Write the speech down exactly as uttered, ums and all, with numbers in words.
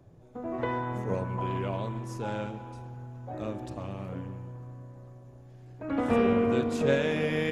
From the onset of time, for the change